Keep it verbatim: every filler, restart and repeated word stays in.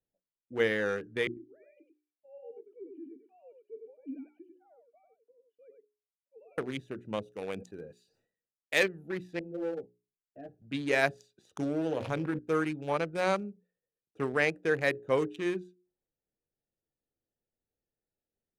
where they the research must go into this. Every single F B S school, one hundred thirty-one of them, to rank their head coaches